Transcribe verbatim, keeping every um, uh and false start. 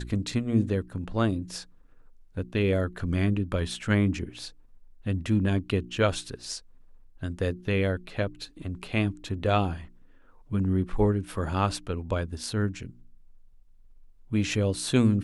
continue their complaints that they are commanded by strangers and do not get justice, and that they are kept in camp to die when reported for hospital by the surgeon. We shall soon